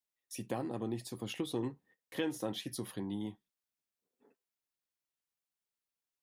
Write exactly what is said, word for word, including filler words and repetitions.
sie dann aber nicht zu verschlüsseln, grenzt an Schizophrenie.